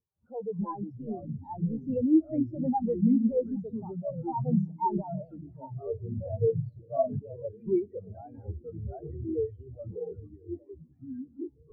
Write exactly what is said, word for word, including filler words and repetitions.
COVID nineteen. Uh, you see an increase in the number of new cases across the province and our area.